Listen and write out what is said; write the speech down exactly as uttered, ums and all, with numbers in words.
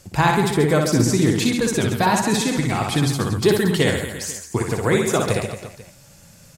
Package pickups and see your cheapest and fastest shipping options from different carriers with the rates updated.